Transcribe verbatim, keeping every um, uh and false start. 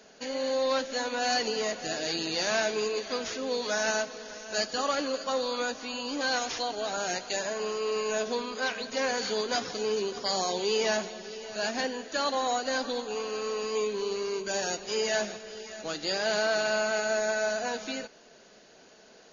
وثمانية أيام حسوما فترى القوم فيها صرعى كأنهم أعجاز نخل خاوية فهل ترى لهم من باقية وجاء فرعون